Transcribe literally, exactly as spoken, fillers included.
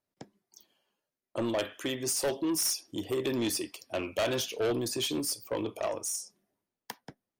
Unlike previous sultans, he hated music and banished all musicians from the palace.